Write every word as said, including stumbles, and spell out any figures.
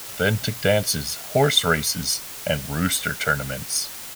Then to dances, horse races, and rooster tournaments.